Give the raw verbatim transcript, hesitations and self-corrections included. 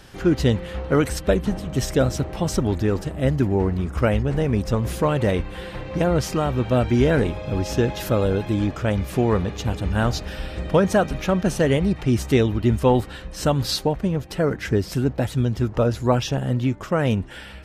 Putin are expected to discuss a possible deal to end the war in Ukraine when they meet on Friday. Yaroslava Barbieri, a research fellow at the Ukraine Forum at Chatham House, points out that Trump has said any peace deal would involve some swapping of territories to the betterment of both Russia and Ukraine.